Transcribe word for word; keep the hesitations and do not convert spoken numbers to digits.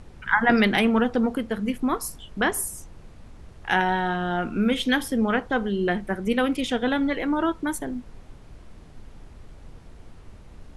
اعلى من اي مرتب ممكن تاخديه في مصر، بس آه مش نفس المرتب اللي هتاخديه لو انتي شغالة من الامارات مثلا.